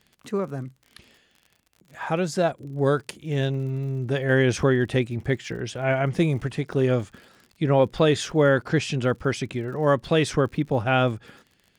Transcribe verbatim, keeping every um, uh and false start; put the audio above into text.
two of them. How does that work in the areas where you're taking pictures? I, I'm thinking particularly of, you know, a place where Christians are persecuted or a place where people have